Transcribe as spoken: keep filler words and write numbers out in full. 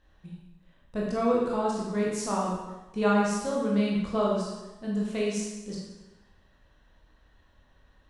But though it caused a great sob, the eyes still remained closed, and the face